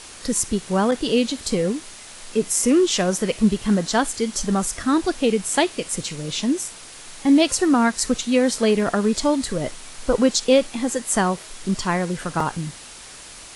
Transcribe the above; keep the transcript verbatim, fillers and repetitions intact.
to speak well at the age of two. It soon shows that it can become adjusted to the most complicated psychic situations, and makes remarks which years later are retold to it, but which it has itself entirely forgotten.